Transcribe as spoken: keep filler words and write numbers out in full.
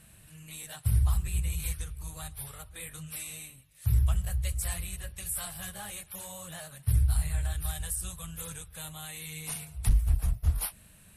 പാമ്പിനെ എതിർക്കുവാൻ പുറപ്പെടുന്നേ. പണ്ടത്തെ ചരിതത്തിൽ സഹതായ പോലവൻ നായാടാൻ മനസ്സുകൊണ്ടൊരുക്കമായേ.